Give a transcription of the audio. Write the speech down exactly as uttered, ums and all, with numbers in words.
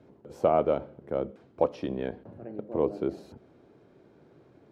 sada kad počinje proces